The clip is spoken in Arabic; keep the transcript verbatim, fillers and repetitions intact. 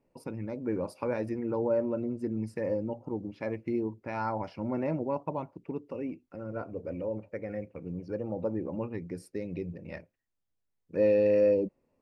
اصلا هناك بيبقى اصحابي عايزين اللي هو يلا ننزل نسا... نخرج مش عارف ايه وبتاع، وعشان هم ناموا بقى طبعا في طول الطريق، انا لا ببقى اللي هو محتاج انام، فبالنسبه لي الموضوع بيبقى مرهق جسديا جدا يعني. آه،